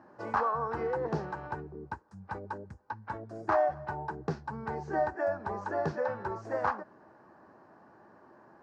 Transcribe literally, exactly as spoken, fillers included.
Diwan, yeah. Say, me say them, me say them, me say them.